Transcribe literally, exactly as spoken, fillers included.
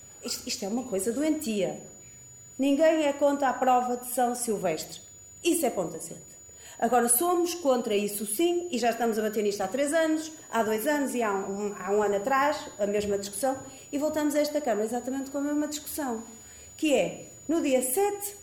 Isto, isto é uma coisa doentia. Ninguém é contra a prova de São Silvestre. Isso é ponto assente. Agora, somos contra isso sim, e já estamos a bater nisto há três anos, há dois anos e há um, há um ano atrás, a mesma discussão, e voltamos a esta Câmara exatamente com a mesma discussão, que é, no dia sete